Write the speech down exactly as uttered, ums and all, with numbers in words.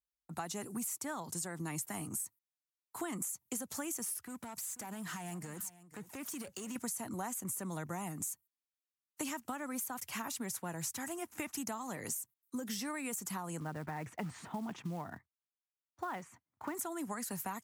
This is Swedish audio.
budget, we still deserve nice things. Quince is a place to scoop up stunning high-end goods for fifty to eighty percent less than similar brands. They have buttery soft cashmere sweaters starting at fifty dollars, luxurious Italian leather bags, and so much more. Plus, Quince only works with factories